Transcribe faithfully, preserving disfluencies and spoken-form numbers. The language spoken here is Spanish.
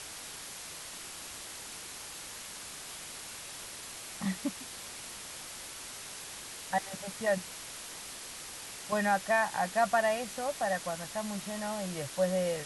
A la sesión. Bueno, acá, acá para eso, para cuando está muy lleno y después de,